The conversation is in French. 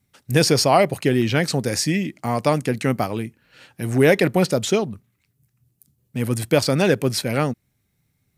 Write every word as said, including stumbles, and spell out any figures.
nécessaire pour que les gens qui sont assis entendent quelqu'un parler. Et vous voyez à quel point c'est absurde? Mais votre vie personnelle n'est pas différente.